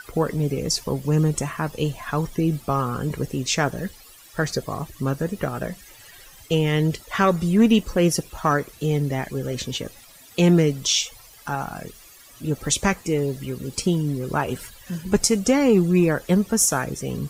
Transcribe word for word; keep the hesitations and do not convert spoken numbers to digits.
important it is for women to have a healthy bond with each other, first of all, mother to daughter, and how beauty plays a part in that relationship. Image, uh, your perspective, your routine, your life. Mm-hmm. But today we are emphasizing